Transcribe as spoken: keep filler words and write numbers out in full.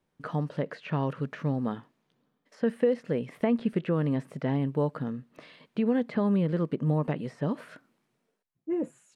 complex childhood trauma. So firstly, thank you for joining us today and welcome. Do you want to tell me a little bit more about yourself? Yes,